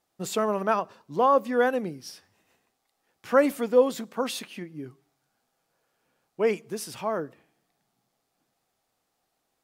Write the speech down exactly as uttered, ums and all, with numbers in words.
the Sermon on the Mount, love your enemies. Pray for those who persecute you. Wait, this is hard.